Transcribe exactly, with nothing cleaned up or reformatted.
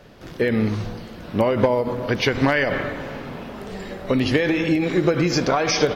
im Neubau Richard Meier. Und ich werde Ihnen über diese drei Stationen